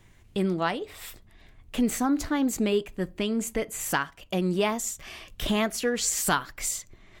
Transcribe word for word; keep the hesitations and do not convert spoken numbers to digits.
in life can sometimes make the things that suck, and yes, cancer sucks,